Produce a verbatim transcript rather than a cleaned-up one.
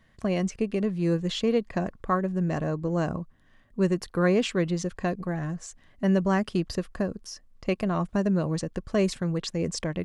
plans he could get a view of the shaded cut part of the meadow below, with its grayish ridges of cut grass and the black heaps of coats, taken off by the mowers at the place from which they had started